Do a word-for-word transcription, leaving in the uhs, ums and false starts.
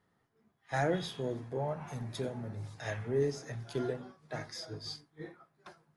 Harris was born in Germany and raised in Killeen, Texas.